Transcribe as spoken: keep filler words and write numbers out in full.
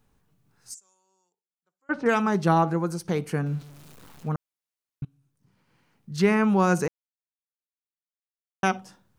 First year on my job, there was this patron. When Jim was a